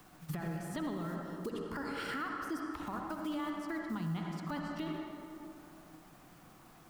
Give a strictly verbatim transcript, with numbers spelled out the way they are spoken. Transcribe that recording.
Very similar, which perhaps is part of the answer to my next question.